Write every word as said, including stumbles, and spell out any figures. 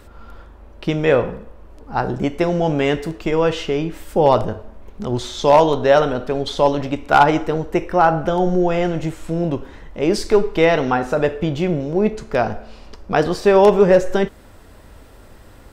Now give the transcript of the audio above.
que, meu, ali tem um momento que eu achei foda. O solo dela, meu, tem um solo de guitarra e tem um tecladão moendo de fundo. É isso que eu quero, mas sabe, é pedir muito, cara. Mas você ouve o restante